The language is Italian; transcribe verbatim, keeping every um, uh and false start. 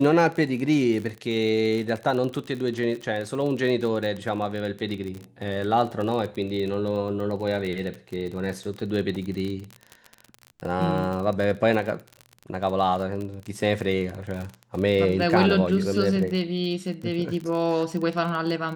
Non ha il pedigree perché in realtà non tutti e due i genitori, cioè solo un genitore diciamo aveva il pedigree, eh, l'altro no e quindi non lo, non lo puoi avere perché devono essere tutti e due pedigree. Ah, Mm. vabbè, poi è una, ca- una cavolata, chi se ne frega, cioè, a me il Vabbè, cane quello voglio, che me giusto ne se frega. devi, se devi tipo, se vuoi fare un allevamento